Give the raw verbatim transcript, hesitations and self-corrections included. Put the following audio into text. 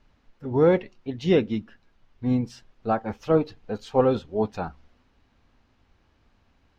The word "egiagic" means "like a throat that swallows water".